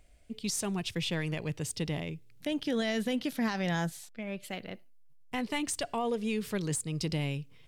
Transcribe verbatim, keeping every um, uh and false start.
Thank you so much for sharing that with us today. Thank you, Liz. Thank you for having us. Very excited. And thanks to all of you for listening today.